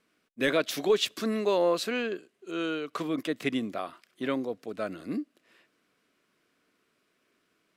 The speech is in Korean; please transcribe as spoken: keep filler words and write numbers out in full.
내가 주고 싶은 것을 그분께 드린다 이런 것보다는